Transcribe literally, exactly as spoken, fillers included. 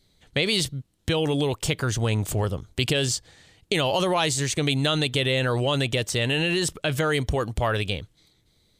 Maybe just build a little kicker's wing for them because, you know, otherwise there's going to be none that get in or one that gets in, and it is a very important part of the game.